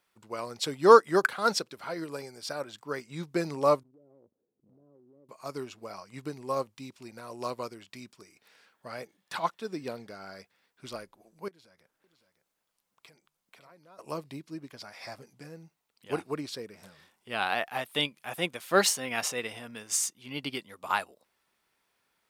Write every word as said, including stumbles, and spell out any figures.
well. And so your your concept of how you're laying this out is great. You've been loved well, now love others well. You've been loved deeply, now love others deeply, right? Talk to the young guy who's like, wait a second, wait a second. Can can I not love deeply because I haven't been? Yeah. What what do you say to him? Yeah, I, I think I think the first thing I say to him is you need to get in your Bible.